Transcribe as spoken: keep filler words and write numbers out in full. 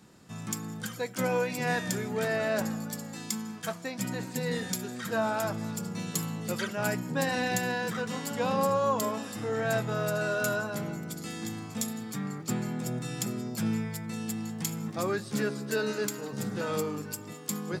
They're growing everywhere. I think this is the start of a nightmare that'll go on forever. I was just a little stone